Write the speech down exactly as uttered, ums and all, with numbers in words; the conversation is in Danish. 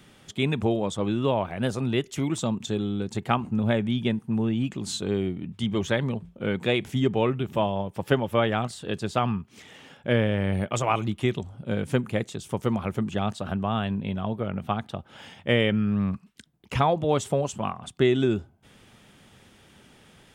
skinne på og så videre. Han er sådan lidt tvivlsom til, til kampen nu her i weekenden mod Eagles. Øh, Deebo Samuel øh, greb fire bolde for, for femogfyrre yards øh, til sammen. Øh, og så var der lige Kittle, øh, fem catches for femoghalvfems yards, så han var en, en afgørende faktor. Øh, Cowboys forsvar spillede